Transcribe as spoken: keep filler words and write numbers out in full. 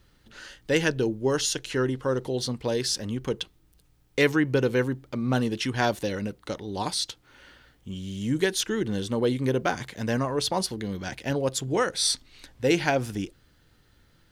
They had the worst security protocols in place, and you put every bit of every money that you have there and it got lost, you get screwed and there's no way you can get it back, and they're not responsible for giving it back. And what's worse, they have the